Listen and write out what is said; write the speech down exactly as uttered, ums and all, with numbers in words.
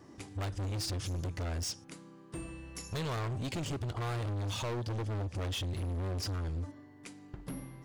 like the history from the big guys. Meanwhile, you can keep an eye on your whole delivery operation in real time.